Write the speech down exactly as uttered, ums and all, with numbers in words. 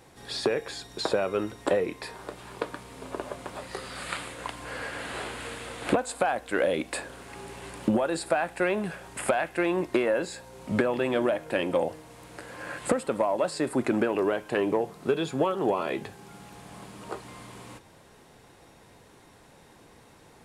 six, seven, eight. Let's factor eight. What is factoring? Factoring is building a rectangle. First of all, let's see if we can build a rectangle that is one wide.